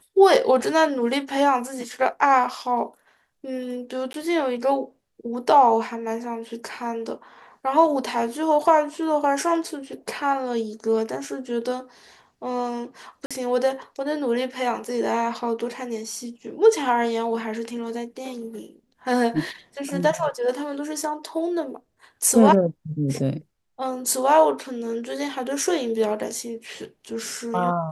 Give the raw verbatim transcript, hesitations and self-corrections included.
会，我正在努力培养自己这个爱好。嗯，比如最近有一个舞舞蹈，我还蛮想去看的。然后舞台剧和话剧的话，上次去看了一个，但是觉得，嗯，不行，我得我得努力培养自己的爱好，多看点戏剧。目前而言，我还是停留在电影，呵呵，就是，但是我嗯，觉得他们都是相通的嘛。此外，对对对对对。嗯，此外，我可能最近还对摄影比较感兴趣，就是有啊。